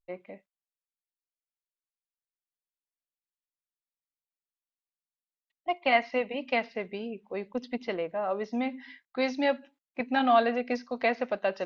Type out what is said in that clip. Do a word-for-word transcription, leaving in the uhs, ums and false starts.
ठीक है। अरे कैसे भी कैसे भी कोई कुछ भी चलेगा अब इसमें। क्विज में अब कितना नॉलेज है किसको कैसे पता